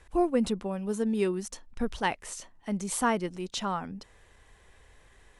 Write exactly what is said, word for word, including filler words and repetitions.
Poor Winterbourne was amused, perplexed, and decidedly charmed.